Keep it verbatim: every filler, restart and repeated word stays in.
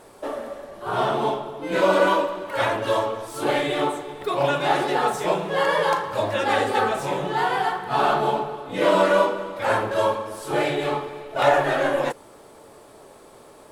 Amo, lloro, canto, sueño, con claveles de pasión, con claveles de pasión. Amo, lloro, canto, sueño, para tener